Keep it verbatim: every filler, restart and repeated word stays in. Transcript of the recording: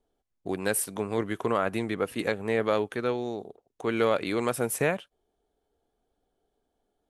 والناس الجمهور بيكونوا قاعدين، بيبقى فيه أغنياء بقى وكده، وكل وا- يقول مثلا سعر.